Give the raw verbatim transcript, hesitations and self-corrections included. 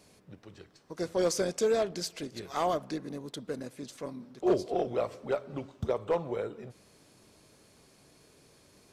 the project. Okay, for your senatorial district, yes. How have they been able to benefit from the oh, oh, we have, we have, look, we have done well in